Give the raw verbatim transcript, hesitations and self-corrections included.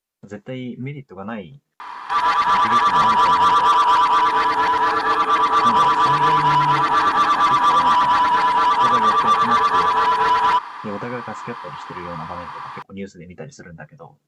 絶対メリットがない出来事もあると思うので、なんだろう、最大に結構なんか人が寄って集まって、で、お互い助け合ったりしてるような場面とか結構ニュースで見たりするんだけど、